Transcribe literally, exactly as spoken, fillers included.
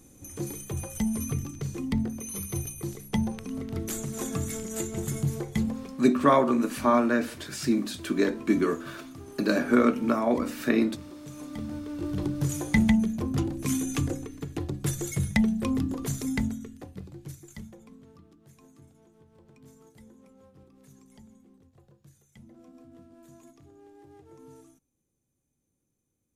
The crowd on the far left seemed to get bigger, and I heard now a faint